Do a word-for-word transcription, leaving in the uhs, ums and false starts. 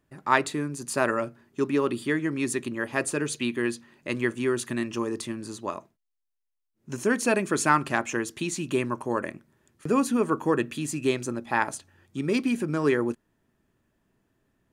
iTunes, et cetera, you'll be able to hear your music in your headset or speakers, and your viewers can enjoy the tunes as well. The third setting for sound capture is P C game recording. For those who have recorded P C games in the past, you may be familiar with